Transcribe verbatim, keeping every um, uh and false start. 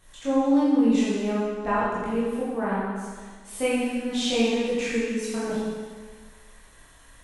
strolling leisurely about the beautiful grounds, safe in the shade of the trees from the heat.